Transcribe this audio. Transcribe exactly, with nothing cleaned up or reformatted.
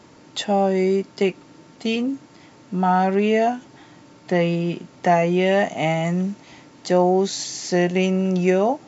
Chao Hick Tin Maria Dyer and Joscelin Yeo